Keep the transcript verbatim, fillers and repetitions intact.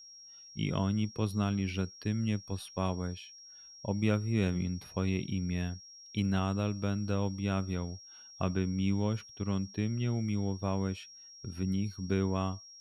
I oni poznali, że Ty mnie posłałeś. Objawiłem im Twoje imię i nadal będę objawiał, aby miłość, którą Ty mnie umiłowałeś, w nich była